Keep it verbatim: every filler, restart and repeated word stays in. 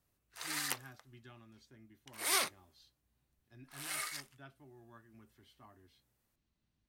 cleaning has to be done on this thing before anything else. And and that's what that's what we're working with for starters.